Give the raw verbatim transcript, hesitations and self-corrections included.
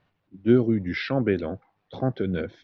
deux rue du Chambellan, trente-neuf,